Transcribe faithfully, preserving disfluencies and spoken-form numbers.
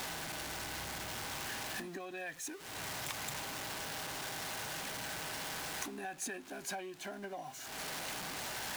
and go to exit. And that's it. That's how you turn it off.